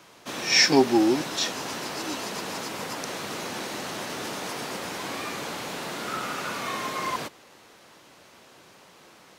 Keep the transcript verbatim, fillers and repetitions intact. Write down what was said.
সবুজ,